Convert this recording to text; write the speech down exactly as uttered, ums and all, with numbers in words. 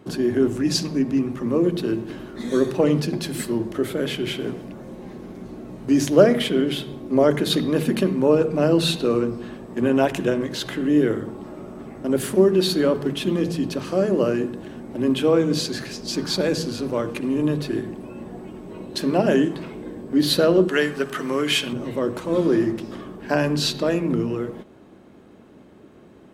who have recently been promoted or appointed to full professorship. These lectures mark a significant milestone in an academic's career and afford us the opportunity to highlight and enjoy the su- successes of our community. Tonight, we celebrate the promotion of our colleague, Hans Steinmüller,